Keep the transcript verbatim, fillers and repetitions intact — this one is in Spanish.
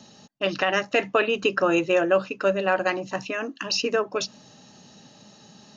El carácter político e ideológico de la organización ha sido cuestionado.